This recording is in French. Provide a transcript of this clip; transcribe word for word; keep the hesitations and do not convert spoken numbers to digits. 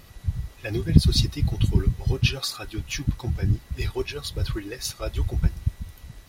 La nouvelle société contrôle Rogers Radio Tube Company et Rogers Batteryless Radio Company.